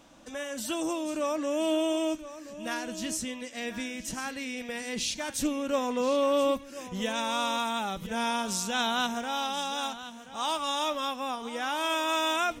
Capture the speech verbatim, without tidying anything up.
Zuhur olub, Nərcisin evi təlimi eşkətur olub. Yabnə Zəhra, ağam ağam, yab